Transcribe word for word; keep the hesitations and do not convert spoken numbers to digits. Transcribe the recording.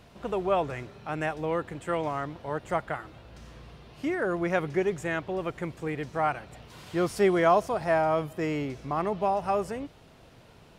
Look at the welding on that lower control arm or truck arm. Here we have a good example of a completed product. You'll see we also have the monoball housing,